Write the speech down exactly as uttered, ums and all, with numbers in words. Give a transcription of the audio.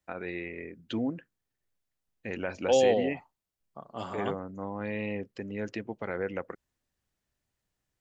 la de Dune, eh, la, la Oh, serie, ajá. pero no he tenido el tiempo para verla. Porque